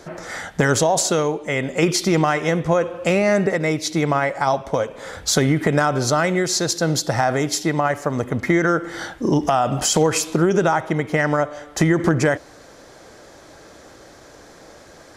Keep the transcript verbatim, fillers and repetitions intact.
There's also an H D M I input and an H D M I output. So you can now design your systems to have H D M I from the computer um, sourced through the document camera to your projector.